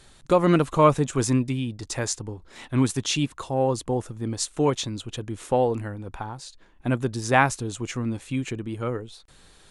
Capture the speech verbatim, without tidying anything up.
Government of Carthage was indeed detestable, and was the chief cause both of the misfortunes which had befallen her in the past, and of the disasters which were in the future to be hers.